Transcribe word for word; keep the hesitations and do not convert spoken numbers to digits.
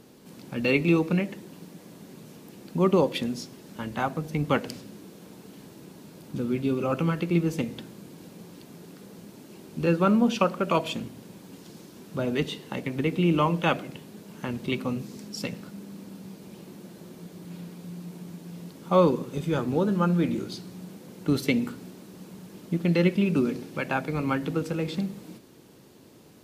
I'll directly open it. Go to options and tap on sync button. The video will automatically be synced. There's one more shortcut option by which I can directly long tap it and click on sync. However, if you have more than one videos to sync, you can directly do it by tapping on multiple selection